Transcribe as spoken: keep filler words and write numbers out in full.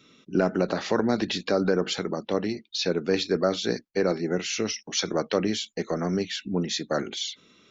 La plataforma digital de l'observatori serveix de base per a diversos observatoris econòmics municipals.